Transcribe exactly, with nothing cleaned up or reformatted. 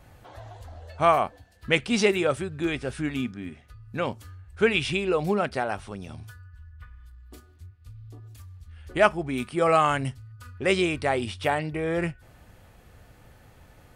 Ha, még kiszedi a függőt a füliből. No, föl is hílom, hol a telefonjom. Jakubék Jolán, legyél te is csendőr.